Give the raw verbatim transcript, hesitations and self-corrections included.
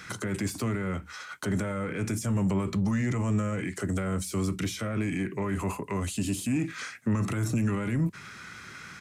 какая-то история, когда эта тема была табуирована, и когда все запрещали, и ой, хо-хо, хи-хи-хи, и мы про это не говорим.